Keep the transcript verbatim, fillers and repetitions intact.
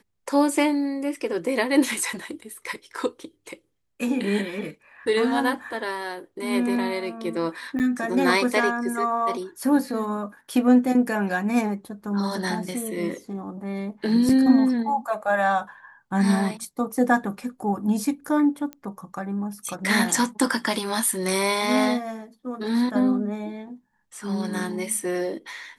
当然ですけど出られないじゃないですか、飛行機って。ええ、ええ、ええ。あ車だったらあ、うーね、出られるけん。ど、なんちょっとかね、お子泣いたりくずったさんの、り。そうそう、気分転換がね、ちょっとそうなんで難しいです。すよね。うしかも福ーん。岡から、あの、はい。千歳だと結構にじかんちょっとかかりますか時間ちょね。っとかかりますねね。え、そううでしたよーん。ね。うそうなんでん。す。